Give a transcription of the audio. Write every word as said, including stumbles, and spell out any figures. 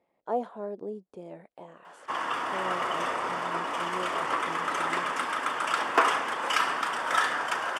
I hardly dare ask.